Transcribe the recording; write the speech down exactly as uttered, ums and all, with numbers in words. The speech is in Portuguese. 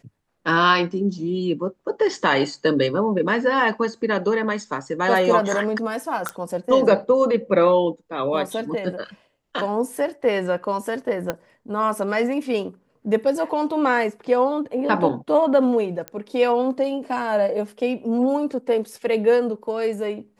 Ah, entendi. Vou, vou testar isso também. Vamos ver. Mas ah, com aspirador é mais fácil. Você vai Com lá e ó, aspirador é muito mais fácil, com suga certeza. tudo e pronto. Tá Com ótimo. certeza. Com certeza, com certeza. Nossa, mas enfim, depois eu conto mais, porque ontem Tá eu tô bom. toda moída, porque ontem, cara, eu fiquei muito tempo esfregando coisa